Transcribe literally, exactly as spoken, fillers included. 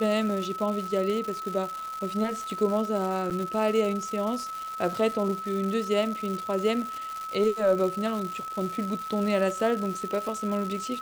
flemme, j'ai pas envie d'y aller parce que bah au final si tu commences à ne pas aller à une séance, après t'en loupes une deuxième, puis une troisième et euh, bah, au final on, tu reprends plus le bout de ton nez à la salle donc c'est pas forcément l'objectif.